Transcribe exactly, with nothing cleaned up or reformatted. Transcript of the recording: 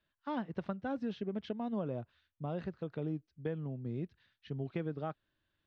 אה, את הפנטזיה שבאמת שמענו עליה, מערכת כלכלית בינלאומית, שמורכבת רק